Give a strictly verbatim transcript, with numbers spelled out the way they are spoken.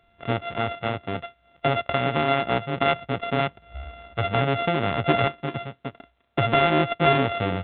Das war eine Fehler. Das war eine Fehler.